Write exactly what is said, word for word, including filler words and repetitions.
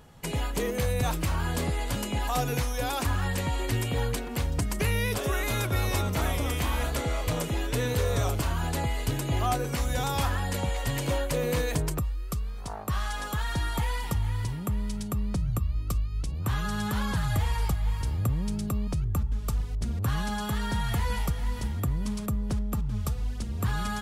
Yeah. Hallelujah. Victory, victory. Yeah. Hallelujah. Yeah.